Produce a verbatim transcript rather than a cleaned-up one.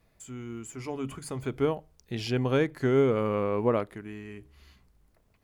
Ce, ce genre de truc, ça me fait peur. Et j'aimerais que, euh, voilà, que les,